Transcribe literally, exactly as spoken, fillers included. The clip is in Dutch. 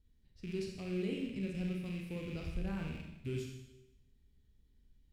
zit dus alleen in het hebben van die voorbedachte raden. Dus